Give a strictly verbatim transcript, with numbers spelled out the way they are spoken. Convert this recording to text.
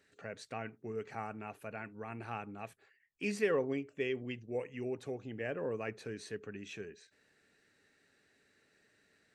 perhaps don't work hard enough, they don't run hard enough. Is there a link there with what you're talking about, or are they two separate issues?